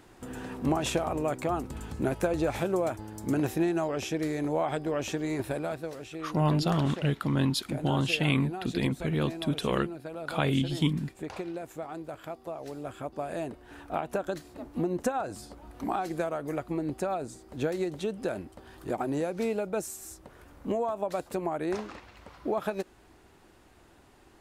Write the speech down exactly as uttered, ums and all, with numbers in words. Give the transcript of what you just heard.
ما شاء الله كان نتائجه حلوة من اثنين وعشرين واحد وعشرين ثلاثة وعشرين. Xuanzang recommends Guan Sheng to the imperial tutor Cai Ying. في كل لفة عنده خطأ ولا خطأين. أعتقد ممتاز، ما أقدر أقول لك ممتاز، جيد جدا، يعني يبي له بس مواظبة التمارين واخذ